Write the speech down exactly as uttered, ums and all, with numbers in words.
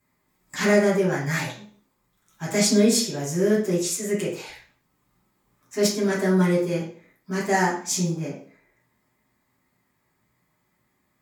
体ではない。私の意識はずーっと生き続けている。そしてまた生まれて、また死んで、